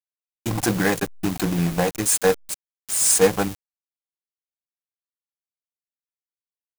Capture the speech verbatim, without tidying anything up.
integrated into the United States seven